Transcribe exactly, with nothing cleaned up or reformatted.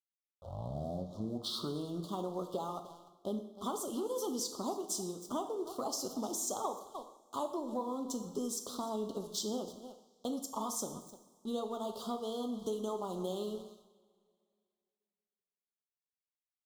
whole train kind of work out. And honestly, even as I describe it to you, I'm impressed with myself. I belong to this kind of gym, and it's awesome. You know, when I come in, they know my name.